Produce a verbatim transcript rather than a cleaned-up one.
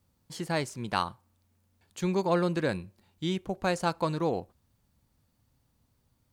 시사했습니다. 중국 언론들은 이 폭발 사건으로